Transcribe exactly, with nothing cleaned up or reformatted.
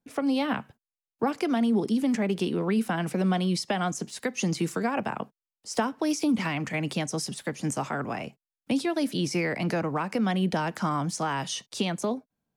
from the app. Rocket Money will even try to get you a refund for the money you spent on subscriptions you forgot about. Stop wasting time trying to cancel subscriptions the hard way. Make your life easier and go to rocketmoney.com slash cancel